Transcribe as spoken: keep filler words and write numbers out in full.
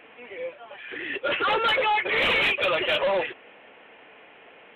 Oh my god, Greg! I feel like at home.